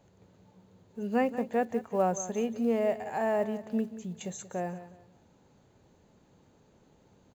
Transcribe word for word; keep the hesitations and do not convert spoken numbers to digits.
знайка пятый класс среднее аритметическое